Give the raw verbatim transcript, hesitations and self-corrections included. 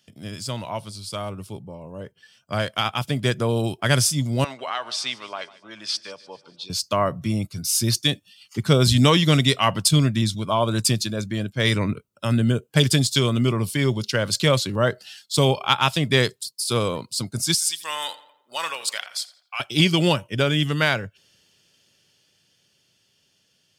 It's on the offensive side of the football, right? Like I, I think that though, I got to see one wide receiver like really step up and just start being consistent, because you know you're going to get opportunities with all the attention that's being paid on on the paid attention to in the middle of the field with Travis Kelce, right? So I, I think that so, some consistency from one of those guys, either one, it doesn't even matter.